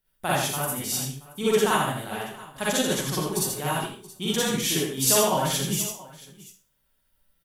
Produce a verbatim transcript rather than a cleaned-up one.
办事发自内心，因为这大半年来，他真的承受了不小的压力。银哲女士已消化完神秘学。